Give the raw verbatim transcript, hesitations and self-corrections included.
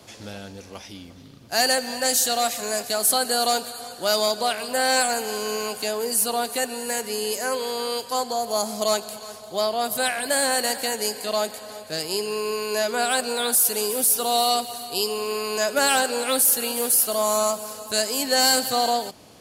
الرحمن الرحيم. ألم نشرح لك صدرك ووضعنا عنك وزرك الذي أنقض ظهرك ورفعنا لك ذكرك فإن مع العسر يسرا إن مع العسر يسرا فإذا فرغت